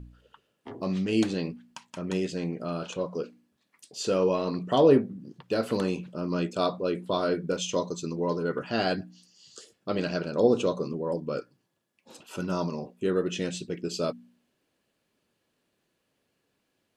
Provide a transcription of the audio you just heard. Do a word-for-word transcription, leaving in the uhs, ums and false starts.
amazing, amazing uh, chocolate. So um, probably, definitely uh, my top like five best chocolates in the world I've ever had. I mean, I haven't had all the chocolate in the world, but phenomenal. If you ever have a chance to pick this up.